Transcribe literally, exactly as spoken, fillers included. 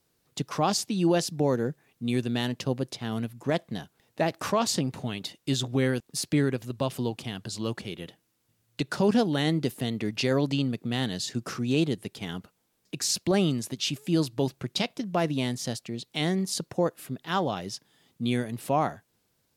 to cross the U S border near the Manitoba town of Gretna. That crossing point is where Spirit of the Buffalo camp is located. Dakota land defender Geraldine McManus, who created the camp, explains that she feels both protected by the ancestors and support from allies near and far.